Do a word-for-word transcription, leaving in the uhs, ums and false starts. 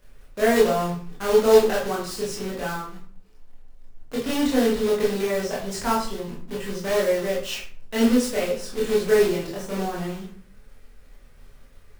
Very well, I will go at once to see Madame. The king turned to look in the mirrors at his costume, which was very rich, and his face, which was radiant as the morning.